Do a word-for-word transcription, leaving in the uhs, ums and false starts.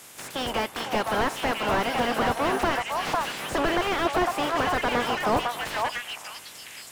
hingga tiga belas Februari dua ribu dua puluh empat. Sebenarnya apa sih masa tenang itu?